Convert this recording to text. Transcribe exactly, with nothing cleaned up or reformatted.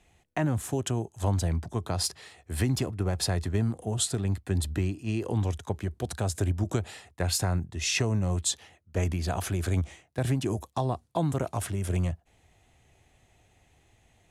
En een foto van zijn boekenkast vind je op de website wim oosterlink punt b e onder het kopje podcast drie boeken. Daar staan de show notes bij deze aflevering. Daar vind je ook alle andere afleveringen